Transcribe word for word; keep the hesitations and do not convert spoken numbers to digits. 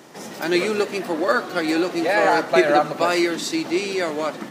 And are you looking for work? Are you looking yeah, for people to buy your C D or what?